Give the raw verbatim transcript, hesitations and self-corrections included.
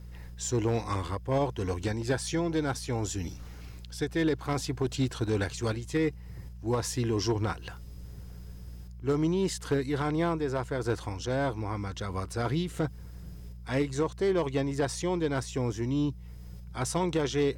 selon un rapport de l'Organisation des Nations Unies. C'étaient les principaux titres de l'actualité. Voici le journal. Le ministre iranien des Affaires étrangères, Mohammad Javad Zarif, a exhorté l'Organisation des Nations Unies à s'engager